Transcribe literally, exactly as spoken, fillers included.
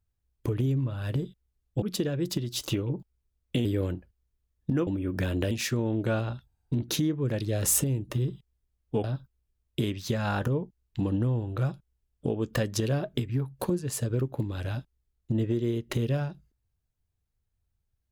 purimari obu kiraba kiri kityo eyona n'omu Uganda enshonga nk'ibura rya sente oba ebyaro munonga obutagira ebyokukozesa birikumara nibireetera